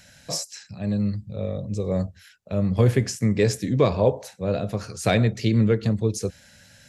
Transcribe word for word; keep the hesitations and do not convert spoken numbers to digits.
einen äh, unserer ähm, häufigsten Gäste überhaupt, weil einfach seine Themen wirklich am Puls